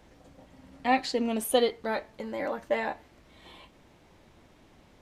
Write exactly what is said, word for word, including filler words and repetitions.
Actually, I'm going to set it right in there like that.